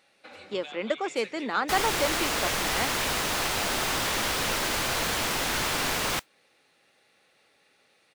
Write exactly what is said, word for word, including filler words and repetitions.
என் ஃப்ரெண்டுக்கும் சேர்த்து நான் தானே செம் ஃபீஸ் கட்டினேன்.